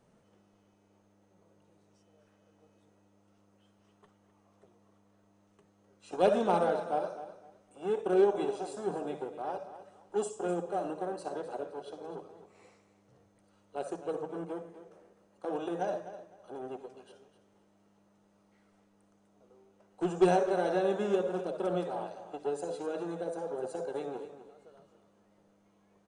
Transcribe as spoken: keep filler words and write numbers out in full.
शिवाजी महाराज का ये प्रयोग यशस्वी होने के बाद उस प्रयोग का अनुकरण सारे भारतवर्ष में हुआ। लासित बरफुकन के का उल्लेख है अनिल जी के भाषण में। कुछ बिहार के राजा ने भी अपने पत्र में कहा है कि जैसा शिवाजी ने कहा साहब वैसा करेंगे।